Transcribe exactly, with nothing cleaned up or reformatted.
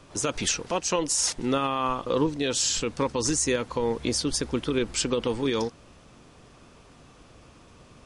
zapiszą. Patrząc na również propozycję, jaką instytucje kultury przygotowują,